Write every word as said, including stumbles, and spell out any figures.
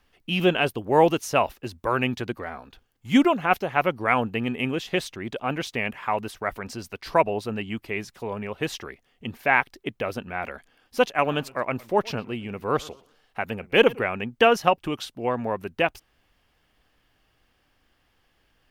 even as the world itself is burning to the ground. You don't have to have a grounding in English history to understand how this references the Troubles in the U K's colonial history. In fact, it doesn't matter. Such elements are unfortunately universal. Having a bit of grounding does help to explore more of the depth